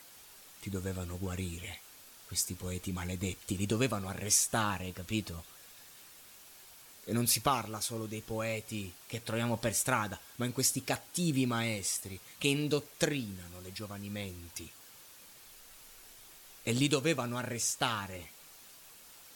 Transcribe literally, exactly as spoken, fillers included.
Ti dovevano guarire, questi poeti maledetti, li dovevano arrestare, capito? E non si parla solo dei poeti che troviamo per strada, ma in questi cattivi maestri che indottrinano le giovani menti. E li dovevano arrestare.